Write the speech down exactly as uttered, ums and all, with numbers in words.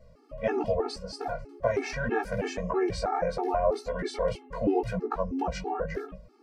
and the whole rest of the stuff. By sheer definition, greater size allows the resource pool to become much larger.